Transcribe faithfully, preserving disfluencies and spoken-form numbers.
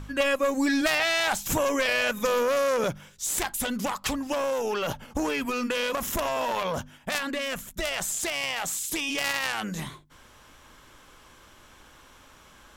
Never will last forever. Sex and rock and roll, we will never fall. And if this is the end,